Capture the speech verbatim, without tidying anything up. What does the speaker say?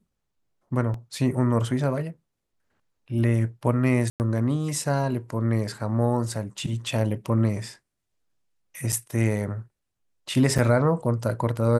Bueno, sí, un nor Suiza, vaya. Le pones longaniza, le pones jamón, salchicha, le pones este chile serrano corta- cortado